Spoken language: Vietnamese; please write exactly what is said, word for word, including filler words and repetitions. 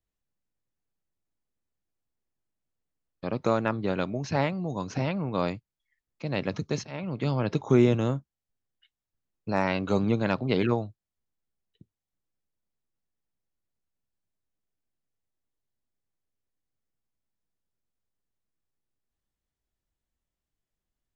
Trời đất ơi, năm giờ là muốn sáng, muốn gần sáng luôn rồi. Cái này là thức tới sáng luôn chứ không phải là thức khuya nữa. Là gần như ngày nào cũng vậy luôn.